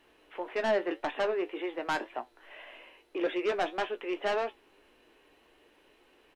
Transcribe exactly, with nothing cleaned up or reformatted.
Funciona desde el pasado dieciséis de marzo y los idiomas más utilizados